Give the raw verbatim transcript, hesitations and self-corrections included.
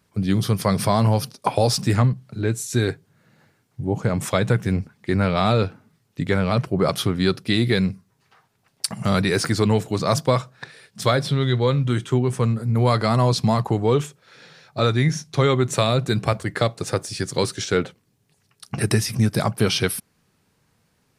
Und die Jungs von Frank Fahrenhorst, die haben letzte Woche am Freitag den General, die Generalprobe absolviert gegen äh, die S G Sonnenhof Groß Asbach. zwei zu null gewonnen durch Tore von Noah Garnaus, Marco Wolf. Allerdings teuer bezahlt, denn Patrick Kapp, das hat sich jetzt rausgestellt, der designierte Abwehrchef,